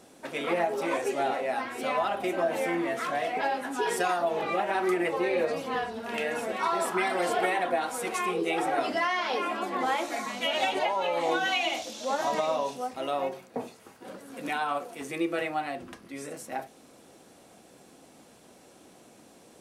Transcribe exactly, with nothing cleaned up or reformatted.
Okay, you have two as well, yeah. So a lot of people have seen this, right? So what I'm going to do is, this mare was bred about sixteen days ago. You guys, what? Oh, hello, hello. Now, does anybody want to do this after?